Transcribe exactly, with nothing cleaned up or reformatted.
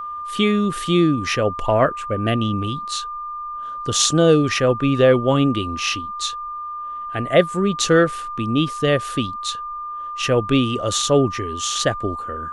Few, few shall part where many meet. The snow shall be their winding sheet, and every turf beneath their feet shall be a soldier's sepulchre.